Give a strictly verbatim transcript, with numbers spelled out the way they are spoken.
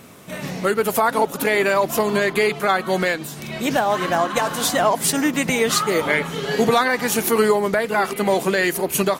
Maar u bent al vaker opgetreden op zo'n uh, gay pride moment? Jawel, jawel. Ja, het is uh, absoluut de eerste keer. Nee. Hoe belangrijk is het voor u om een bijdrage te mogen leveren op zo'n dag